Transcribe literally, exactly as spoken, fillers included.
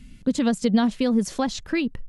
Which of us did not feel his flesh creep?